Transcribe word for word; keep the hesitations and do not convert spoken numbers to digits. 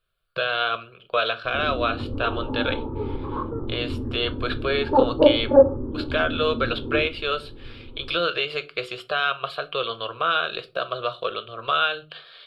hasta Guadalajara o hasta Monterrey, este pues puedes como que buscarlo, ver los precios, incluso te dice que si está más alto de lo normal, está más bajo de lo normal,